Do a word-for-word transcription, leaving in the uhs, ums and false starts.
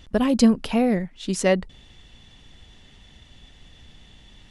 "But I don't care," she said.